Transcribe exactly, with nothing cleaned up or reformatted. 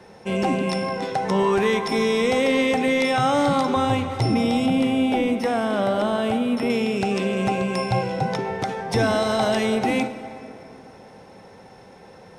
ওরে কে রে আমায় নিয়ে যাই রে যাই রে।